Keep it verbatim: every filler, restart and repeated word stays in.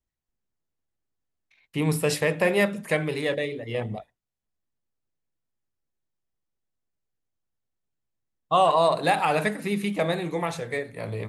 في مستشفيات تانية بتكمل هي باقي الايام بقى. اه اه لا، على فكره في في كمان الجمعه شغال يعني.